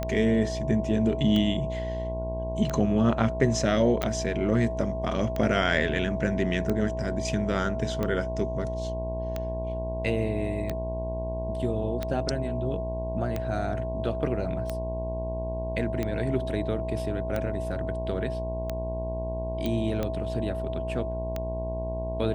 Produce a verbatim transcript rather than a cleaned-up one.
que sí te entiendo. Y, y cómo ha- has pensado hacer los estampados para el, el emprendimiento que me estabas diciendo antes sobre las toolbox. Eh, yo estaba aprendiendo a manejar dos programas. El primero es Illustrator, que sirve para realizar vectores, y el otro sería Photoshop.